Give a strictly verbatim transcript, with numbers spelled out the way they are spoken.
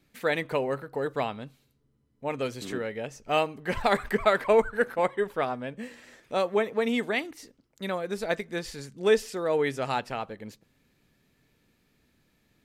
friend and coworker Corey Pronman. One of those is mm-hmm. true, I guess. Um, our, our coworker Corey Pronman, uh, when when he ranked, you know, this I think this is lists are always a hot topic, and